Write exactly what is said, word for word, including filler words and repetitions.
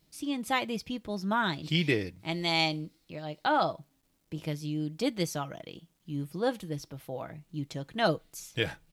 see inside these people's mind. He did. And then you're like, oh, because you did this already. You've lived this before. You took notes. Yeah.